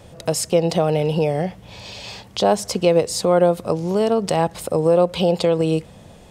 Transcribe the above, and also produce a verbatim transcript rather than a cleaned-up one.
a skin tone in here just to give it sort of a little depth, a little painterly